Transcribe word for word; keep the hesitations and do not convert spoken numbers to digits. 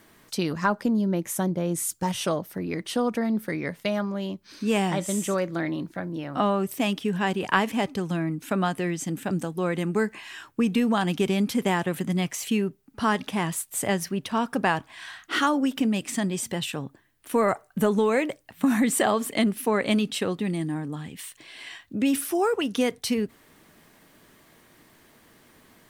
too. How can you make Sundays special for your children, for your family? Yes. I've enjoyed learning from you. Oh, thank you, Heidi. I've had to learn from others and from the Lord, and we're we do want to get into that over the next few podcasts as we talk about how we can make Sunday special for the Lord, for ourselves, and for any children in our life. Before we get to